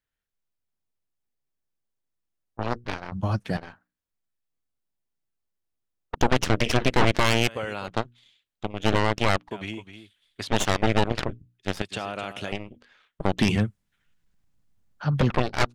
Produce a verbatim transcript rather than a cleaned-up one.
बहुत प्यारा, बहुत प्यारा। तो मैं छोटी छोटी कविताएं ही पढ़ रहा था, तो मुझे लगा कि आपको भी इसमें शामिल करूं, जैसे चार आठ लाइन होती हैं। हाँ बिल्कुल, आप